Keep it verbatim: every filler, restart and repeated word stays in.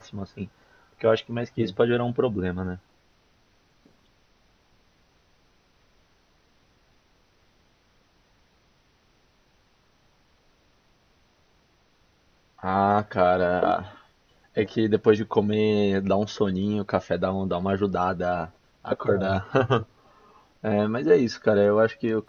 assim. Porque eu acho que mais que isso pode gerar um problema, né? Ah, cara, é que depois de comer dá um soninho, o café dá, um, dá uma ajudada a acordar. É, mas é isso, cara. Eu acho que o